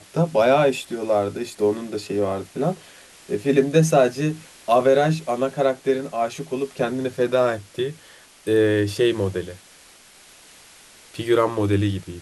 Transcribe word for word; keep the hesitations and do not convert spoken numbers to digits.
da bayağı işliyorlardı. İşte onun da şeyi vardı falan. E, filmde sadece averaj ana karakterin aşık olup kendini feda ettiği e, şey modeli. Figüran modeli gibiydi.